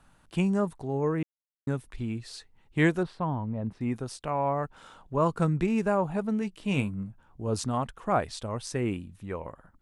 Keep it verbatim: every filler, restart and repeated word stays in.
King of glory, King of peace, hear the song and see the star. Welcome be thou, heavenly King, was not Christ our Saviour?